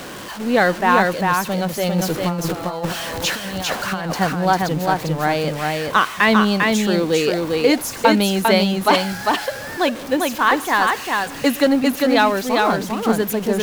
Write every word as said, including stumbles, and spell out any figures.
We are back, we are back in the swing in of the things swing with, with both turning out content, content left and left and right. And right. Uh, I mean, I truly, mean, truly, it's, it's amazing. amazing but, but like this like podcast, podcast is going to be three, hours, three hours long because it's like there's